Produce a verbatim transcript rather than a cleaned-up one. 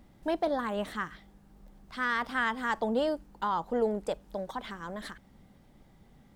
ไม่เป็นไรค่ะทาทาทาตรงที่คุณลุงเจ็บตรงข้อเท้านะคะ